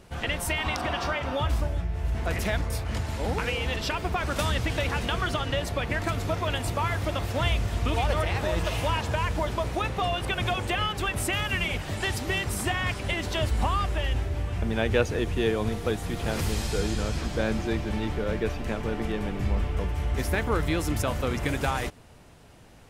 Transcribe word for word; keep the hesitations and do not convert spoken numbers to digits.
And Insanity is going to trade one for one. Attempt. Oh. I mean, Shopify Rebellion, I think they have numbers on this, but here comes Bwipo and Inspired for the flank. Boogie's already forced the flash backwards, but Bwipo is going to go down to Insanity. This mid-Zac is just popping. I mean, I guess A P A only plays two champions, so, you know, if you ban Ziggs and Nico, I guess you can't play the game anymore. If Sniper reveals himself, though, he's going to die.